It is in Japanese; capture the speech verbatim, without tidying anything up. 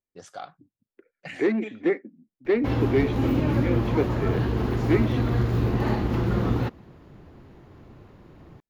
ですか？電気、で、電気と電子の人間の違って、電子